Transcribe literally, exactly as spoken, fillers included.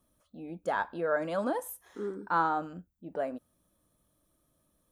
you doubt your own illness, mm. um, you blame